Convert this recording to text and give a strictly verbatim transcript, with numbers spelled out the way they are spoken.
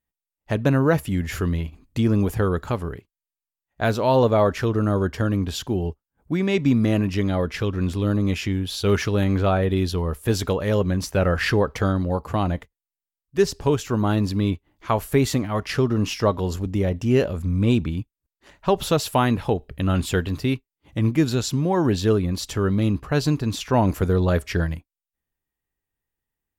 had been a refuge for me dealing with her recovery. As all of our children are returning to school, we may be managing our children's learning issues, social anxieties, or physical ailments that are short-term or chronic. This post reminds me how facing our children's struggles with the idea of maybe helps us find hope in uncertainty and gives us more resilience to remain present and strong for their life journey.